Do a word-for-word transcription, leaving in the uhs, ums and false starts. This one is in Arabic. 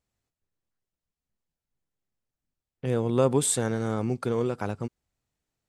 ايه والله، بص يعني انا ممكن اقول لك على كام